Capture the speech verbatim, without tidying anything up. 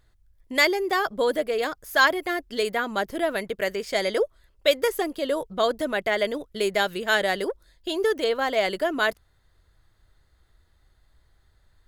నలంద, బోధగయ, సారనాథ్ లేదా మథుర వంటి ప్రదేశాలలో పెద్ద సంఖ్యలో బౌద్ధ మఠాలను లేదా విహారాలు హిందూ దేవాలయాలుగా మార్చబడ్డాయి.